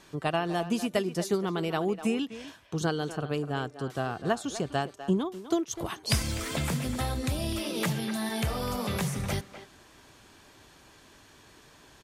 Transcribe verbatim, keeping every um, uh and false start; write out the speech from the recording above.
encara la digitalització d'una manera útil, posant-la al servei de tota la societat i no d'uns quants.